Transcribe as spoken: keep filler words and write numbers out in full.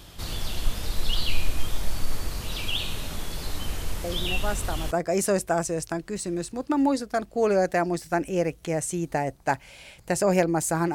Ihminen vastaamatta. Aika isoista asioista on kysymys, mutta mä muistutan kuulijoita ja muistutan Eerikkiä siitä, että tässä ohjelmassahan